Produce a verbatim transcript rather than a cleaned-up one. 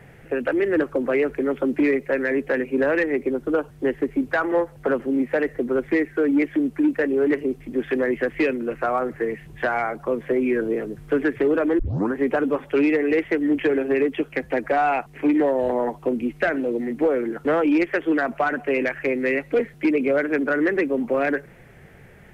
pero también de los compañeros que no son pibes y están en la lista de legisladores, de que nosotros necesitamos profundizar este proceso y eso implica niveles de institucionalización de los avances ya conseguidos, digamos. Entonces seguramente vamos a necesitar construir en leyes muchos de los derechos que hasta acá fuimos conquistando como pueblo, ¿no? Y esa es una parte de la agenda, y después tiene que ver centralmente con poder